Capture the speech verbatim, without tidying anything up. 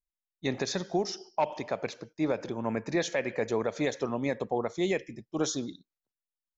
I en tercer curs, òptica, perspectiva, trigonometria esfèrica, geografia, astronomia, topografia i arquitectura civil.